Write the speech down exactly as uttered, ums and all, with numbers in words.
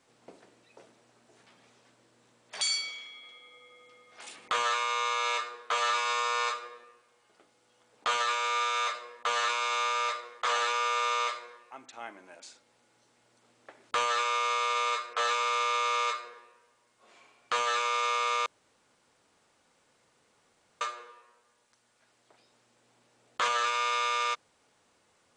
I'm timing this.